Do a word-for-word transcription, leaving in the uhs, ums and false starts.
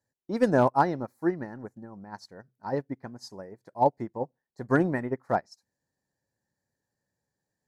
Even though I am a free man with no master, I have become a slave to all people to bring many to Christ.